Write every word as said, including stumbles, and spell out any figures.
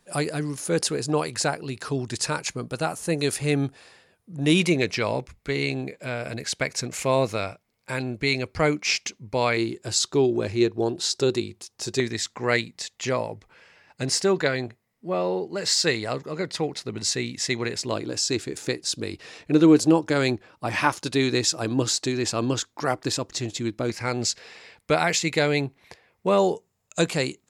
I, I refer to it as not exactly cool detachment, but that thing of him needing a job, being uh, an expectant father, and being approached by a school where he had once studied to do this great job, and still going, well, let's see, I'll, I'll go talk to them and see see what it's like. Let's see if it fits me. In other words, not going, I have to do this, I must do this, I must grab this opportunity with both hands, but actually going, well, okay,